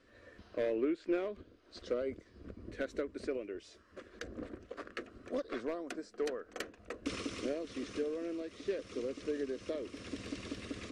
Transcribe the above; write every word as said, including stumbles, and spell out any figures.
All loose now. Let's try test out the cylinders. What is wrong with this door? Well, she's still running like shit, so let's figure this out.